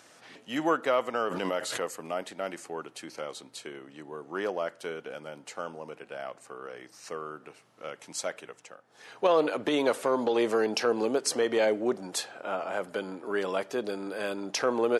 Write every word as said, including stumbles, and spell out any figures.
You were governor of New Mexico from nineteen ninety-four to two thousand two. You were reelected and then term limited out for a third uh, consecutive term. Well, and being a firm believer in term limits, maybe I wouldn't uh, have been reelected. And, and term limits